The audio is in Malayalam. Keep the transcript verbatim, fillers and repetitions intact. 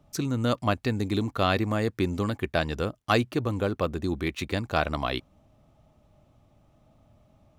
ിൽ നിന്ന് മറ്റെന്തെങ്കിലും കാര്യമായ പിന്തുണ കിട്ടാഞ്ഞത് ഐക്യബംഗാൾ പദ്ധതി ഉപേക്ഷിക്കാൻ കാരണമായി.